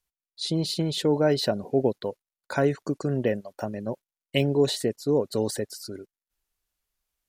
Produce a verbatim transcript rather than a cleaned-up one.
心身障害者の保護と回復訓練のための援護施設を増設する。